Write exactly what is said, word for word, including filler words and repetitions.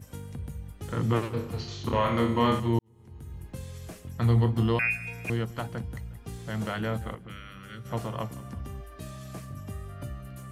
بس وعندك برضه عندك برضه اللي هو العربية بتاعتك، فاهم بقى عليها ف- خطر أكتر.